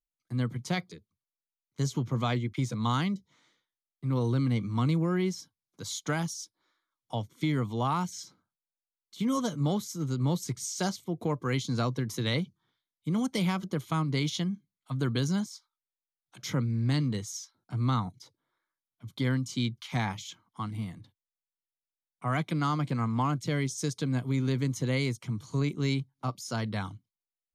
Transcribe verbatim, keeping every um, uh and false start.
and they're protected. This will provide you peace of mind and will eliminate money worries, the stress, all fear of loss. Do you know that most of the most successful corporations out there today, you know what they have at their foundation of their business? A tremendous amount of guaranteed cash on hand. Our economic and our monetary system that we live in today is completely upside down.